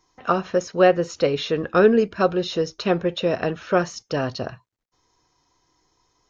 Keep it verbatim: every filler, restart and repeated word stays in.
Office weather station only publishes temperature and frost data.